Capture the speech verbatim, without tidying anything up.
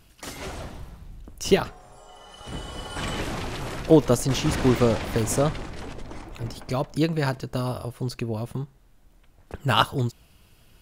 Tja. Oh, das sind Schießpulverfässer. Und ich glaube, irgendwer hatte da auf uns geworfen. Nach uns.